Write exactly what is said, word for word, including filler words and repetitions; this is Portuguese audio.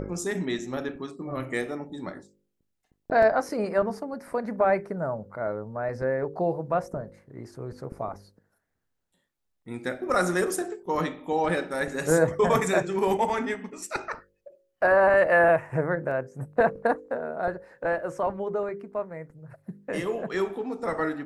por seis meses, mas depois tomei uma queda, não quis mais. É, assim, eu não sou muito fã de bike, não, cara, mas é, eu corro bastante. Isso, isso eu faço. Então, o brasileiro sempre corre, corre atrás das coisas do ônibus. É, é, é verdade. É, só muda o equipamento, né? Eu, eu, como trabalho de